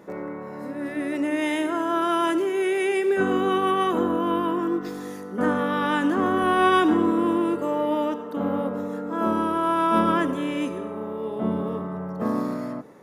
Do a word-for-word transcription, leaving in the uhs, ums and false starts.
은혜 아니면 난 아무것도 아니요